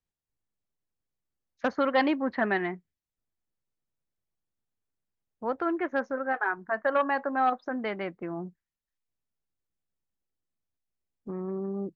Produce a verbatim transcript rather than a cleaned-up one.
ससुर का नहीं पूछा मैंने। वो तो उनके ससुर का नाम था। चलो मैं तुम्हें ऑप्शन दे देती हूँ। हम्म,